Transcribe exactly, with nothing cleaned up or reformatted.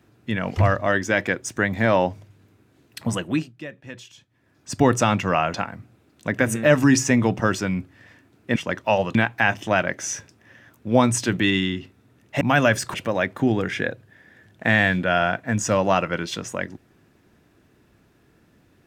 you know, our, our exec at Spring Hill was like, we get pitched Sports Entourage time. Like that's mm-hmm. every single person in like all the athletics wants to be, hey, my life's cool, but like cooler shit. And, uh, and so a lot of it is just like,